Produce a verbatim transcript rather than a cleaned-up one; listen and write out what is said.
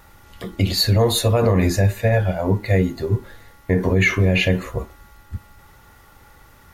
Il se lancera dans les affaires à Hokkaidō, mais pour échouer à chaque fois.